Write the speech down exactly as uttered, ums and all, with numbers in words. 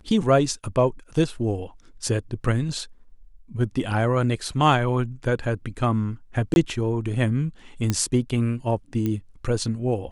He writes about this war, said the prince, with the ironic smile that had become habitual to him in speaking of the present war.